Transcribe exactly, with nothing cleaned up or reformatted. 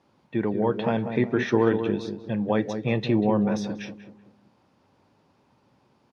due to wartime paper shortages and White's anti-war message.